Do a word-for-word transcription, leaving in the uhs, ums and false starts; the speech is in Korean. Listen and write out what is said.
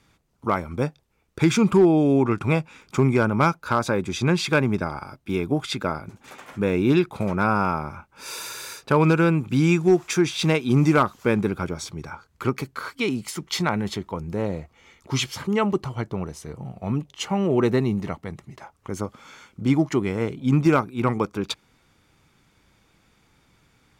라이언배 페이슌토를 통해 존귀한 음악 가사해 주시는 시간입니다. 비의 곡 시간, 매일 코너. 자, 오늘은 미국 출신의 인디락 밴드를 가져왔습니다. 그렇게 크게 익숙치는 않으실 건데 구십삼 년부터 활동을 했어요. 엄청 오래된 인디락 밴드입니다. 그래서 미국 쪽에 인디락 이런 것들